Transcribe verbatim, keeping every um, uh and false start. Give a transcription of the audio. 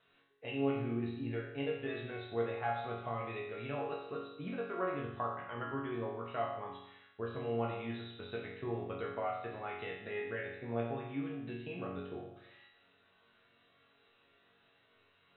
anyone who is either in a business where they have some autonomy, they go, you know what, let's, let's, even if they're running a department. I remember doing a workshop once where someone wanted to use a specific tool, but their boss didn't like it. They ran a team like, well, you and the team run the tool.